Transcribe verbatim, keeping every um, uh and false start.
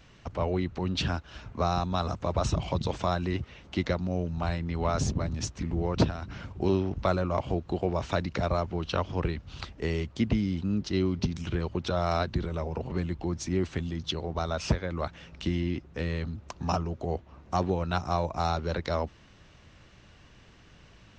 apa o ipontšha ba malapa ba sa kgotsofale ke ka moo mine wa Sibanye Stillwater o palelwa go go ba fa dikarabo tša gore eh ke ding tšeo di re go tša direla gore go be le kotsi e felletše go ba lahlegelwa ke eh maloko a bona ao a bereka